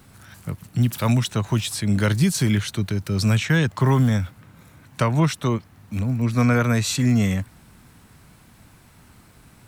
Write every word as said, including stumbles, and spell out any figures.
Не потому, что хочется им гордиться или что-то это означает, кроме того, что ну, нужно, наверное, сильнее.